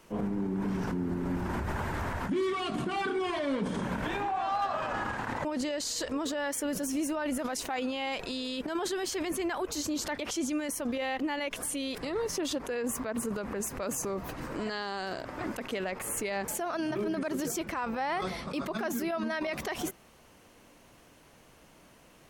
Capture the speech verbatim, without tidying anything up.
Młodzież może sobie to zwizualizować fajnie i no możemy się więcej nauczyć niż tak jak siedzimy sobie na lekcji. Ja myślę, że to jest bardzo dobry sposób na takie lekcje. Są one na pewno bardzo ciekawe i pokazują nam, jak ta historia